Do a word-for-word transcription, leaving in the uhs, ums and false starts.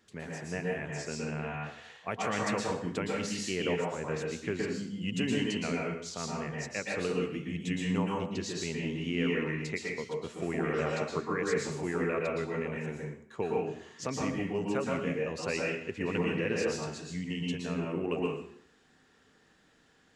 mats and nats, and uh, I try and tell people, don't be scared off by this, because you do need to know some mats, absolutely, but you do not need to spend a year reading textbooks before you're allowed to progress or before you're allowed to work on anything cool. Some people will tell you that. They'll say, if you want to be a data scientist, you need to know all of